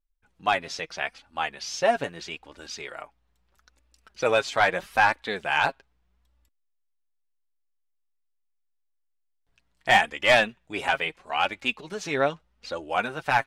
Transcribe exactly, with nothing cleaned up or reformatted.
minus six x minus seven is equal to zero. So let's try to factor that. And again, we have a product equal to zero, so one of the factors